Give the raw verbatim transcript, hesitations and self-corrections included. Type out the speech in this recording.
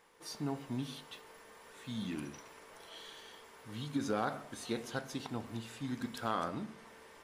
Jetzt noch nicht viel. Wie gesagt, bis jetzt hat sich noch nicht viel getan.